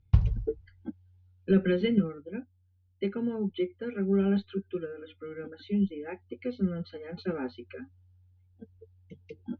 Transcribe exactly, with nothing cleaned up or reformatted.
La present ordre té com a objecte regular l'estructura de les programacions didàctiques en l'ensenyança bàsica.